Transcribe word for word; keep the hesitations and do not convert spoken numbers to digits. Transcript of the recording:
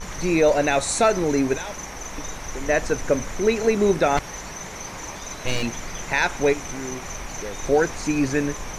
deal, and now suddenly, without the Nets have completely moved on, and halfway through their fourth season